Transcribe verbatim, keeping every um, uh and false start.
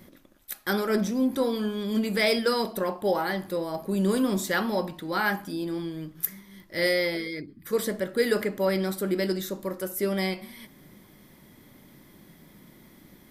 hanno raggiunto un, un livello troppo alto a cui noi non siamo abituati. non- eh, forse è per quello che poi il nostro livello di sopportazione